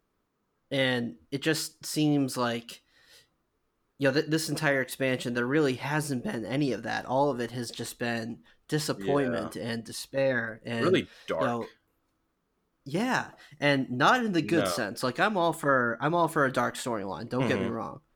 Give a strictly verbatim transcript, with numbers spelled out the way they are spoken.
And it just seems like, you know, th- this entire expansion, there really hasn't been any of that. All of it has just been disappointment yeah. and despair. And really dark. You know, yeah. And not in the good no. sense. Like I'm all for, I'm all for a dark storyline. Don't mm-hmm. get me wrong.